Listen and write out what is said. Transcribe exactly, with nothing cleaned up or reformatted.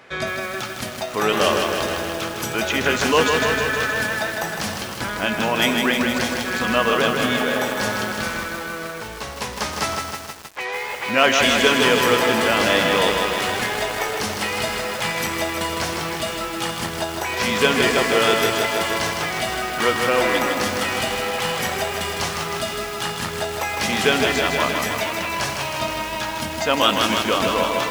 For a love that she has lost, and morning brings another empty bed. Now she's only a broken down angel. She's only a bird that broke her wings. She's only someone, someone who's gone wrong.